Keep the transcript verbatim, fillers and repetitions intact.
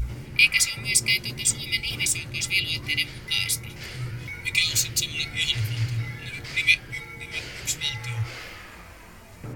Eikä se ole myöskään tuota Suomen ihmisoikeusvelvoitteiden mukaista. Mikä on sitten semmoinen ihan valtio? Nime, nime yksi valtio.